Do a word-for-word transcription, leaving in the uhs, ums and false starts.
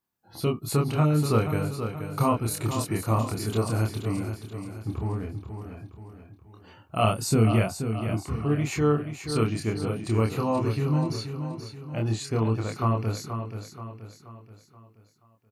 So sometimes like a, like a compass could just be a compass. It doesn't have to be important. Uh, so yeah, so yeah, I'm pretty sure. So just goes, uh, do I kill all the humans? And then just gotta look at that compass.